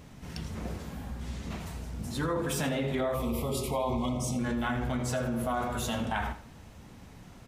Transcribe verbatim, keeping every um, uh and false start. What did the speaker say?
zero percent A P R for the first twelve months and then nine point seven five percent after.